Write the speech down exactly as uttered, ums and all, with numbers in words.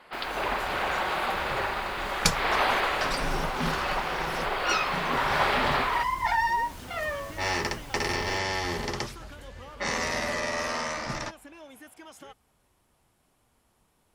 攻めを見せつけました。